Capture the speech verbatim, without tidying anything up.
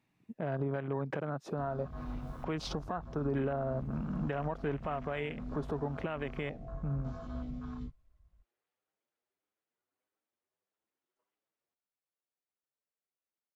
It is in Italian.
eh, a livello internazionale. Questo fatto della, della morte del Papa e questo conclave che mh,